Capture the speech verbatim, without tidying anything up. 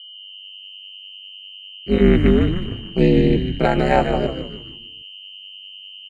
Ujú, eh, planearlo.